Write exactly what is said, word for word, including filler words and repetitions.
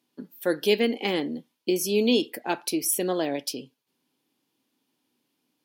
for given n is unique up to similarity.